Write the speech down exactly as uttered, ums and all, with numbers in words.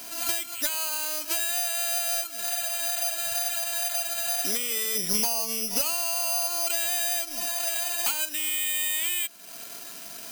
بکردم میهمان دارم علی